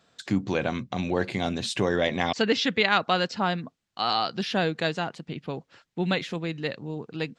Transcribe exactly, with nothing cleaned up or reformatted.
Scooplet. I'm I'm working on this story right now. So this should be out by the time uh, the show goes out to people. We'll make sure we li- we'll link